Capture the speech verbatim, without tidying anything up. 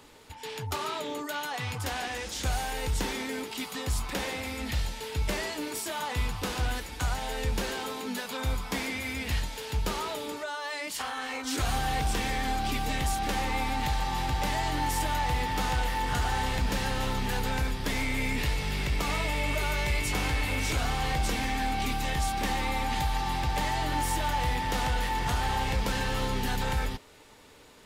Alright, I try to keep this pain inside, but I will never be alright. I try to keep this pain inside, but I will never be alright. I try to keep this pain inside, but I will never